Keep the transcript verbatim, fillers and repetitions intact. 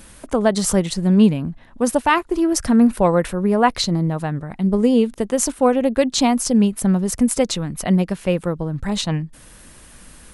The legislator to the meeting was the fact that he was coming forward for re-election in November and believed that this afforded a good chance to meet some of his constituents and make a favorable impression.